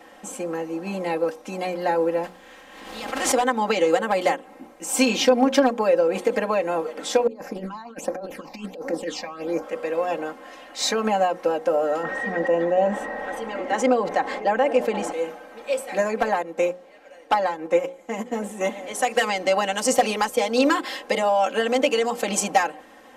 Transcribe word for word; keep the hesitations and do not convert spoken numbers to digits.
Divina, Agostina y Laura. Y aparte se van a mover hoy, van a bailar. Sí, yo mucho no puedo, ¿viste? Pero bueno, yo voy a filmar, a sacar los fotitos, qué sé yo, ¿viste? Pero bueno, yo me adapto a todo, ¿sí me entendés? Así me gusta, así me gusta. La verdad que feliz. Exacto. Le doy pa'lante. Pa'lante. Sí. Exactamente. Bueno, no sé si alguien más se anima, pero realmente queremos felicitar.